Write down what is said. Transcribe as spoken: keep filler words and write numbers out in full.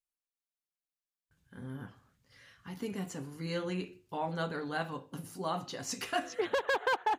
Uh, I think that's a really all nother level of love, Jessica.